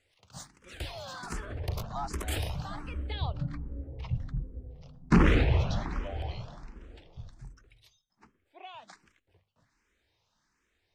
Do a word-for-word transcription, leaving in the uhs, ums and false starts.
Target down.